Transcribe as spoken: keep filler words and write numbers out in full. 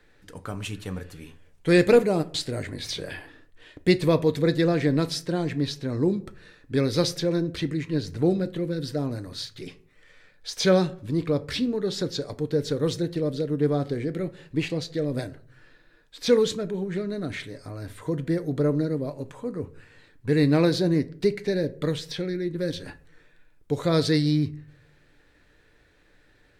Okamžitě mrtví. To je pravda, strážmistře. Pitva potvrdila, že nadstrážmistr Lump byl zastřelen přibližně z dvoumetrové vzdálenosti. Střela vnikla přímo do srdce a poté, co rozdrtila vzadu deváté žebro, vyšla z těla ven. Střelu jsme bohužel nenašli, ale v chodbě u Braunerova obchodu byly nalezeny ty, které prostřelily dveře. Pocházejí